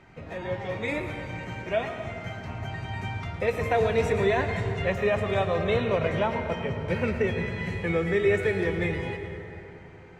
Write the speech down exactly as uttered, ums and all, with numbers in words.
El de ocho mil, ¿verdad? Este está buenísimo ya. Este ya subió a dos mil, lo arreglamos para que vean en dos mil y este en diez mil.